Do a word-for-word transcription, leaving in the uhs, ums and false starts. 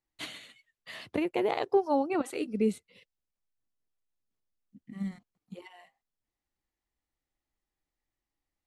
Tapi kadang aku ngomongnya bahasa Inggris. Hmm, ya.